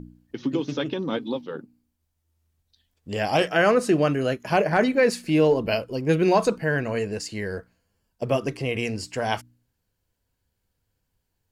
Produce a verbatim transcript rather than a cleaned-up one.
If we go second, I'd love Vert. Yeah, I, I honestly wonder, like, how how do you guys feel about, like, there's been lots of paranoia this year about the Canadiens draft.